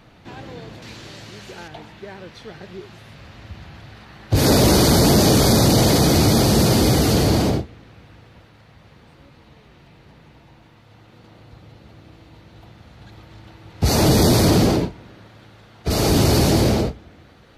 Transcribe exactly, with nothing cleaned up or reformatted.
You guys gotta try this.